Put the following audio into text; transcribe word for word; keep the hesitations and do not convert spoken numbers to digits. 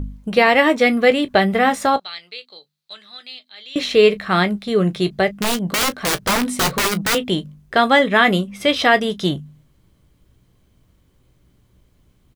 ग्यारह जनवरी पंद्रह सौ बानवे को उन्होंने अली शेर खान की उनकी पत्नी गुल खातून से हुई बेटी कंवल रानी से शादी की।